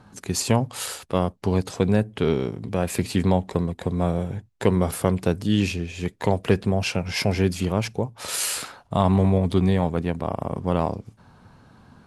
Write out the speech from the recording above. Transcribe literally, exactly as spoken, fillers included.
cette question. Bah, pour être honnête, euh, bah, effectivement, comme, comme, euh, comme ma femme t'a dit, j'ai, j'ai complètement cha- changé de virage, quoi. À un moment donné, on va dire, bah, voilà,